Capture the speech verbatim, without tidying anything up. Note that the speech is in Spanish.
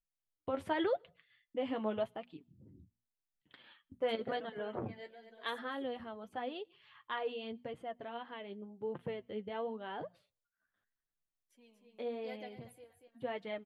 Por salud, dejémoslo hasta aquí. Entonces, bueno, lo, ajá, lo dejamos ahí. Ahí empecé a trabajar en un bufete de abogados. Eh, yo allá